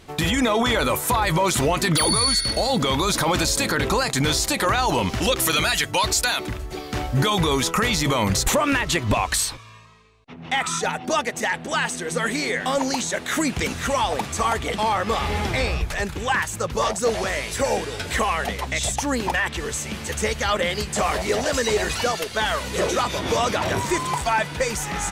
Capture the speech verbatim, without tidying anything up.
Did you know we are the five most wanted Go-Go's? All Go-Go's come with a sticker to collect in the sticker album. Look for the Magic Box stamp. Go-Go's Crazy Bones from Magic Box. X-Shot Bug Attack Blasters are here. Unleash a creeping, crawling target. Arm up, aim, and blast the bugs away. Total carnage. Extreme accuracy to take out any target. The Eliminator's double barrel can drop a bug up to fifty-five paces.